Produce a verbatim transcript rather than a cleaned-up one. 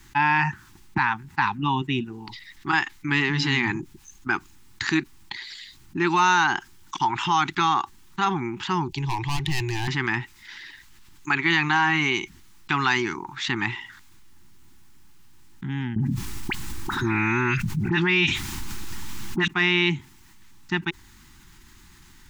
อ่าสามสามโลสี่โลไม่ไม่ไม่ใช่อย่างนั้นแบบคือเรียกว่าของทอดก็ถ้าผมถ้าผมกินของทอดแทนเนื้อใช่ไหมมันก็ยังได้กำไรอยู่ใช่ไหมอืมอืมจะไปจะไปจะไป